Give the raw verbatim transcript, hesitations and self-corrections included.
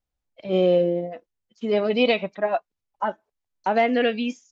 Ehm, ti devo dire che però a avendolo vis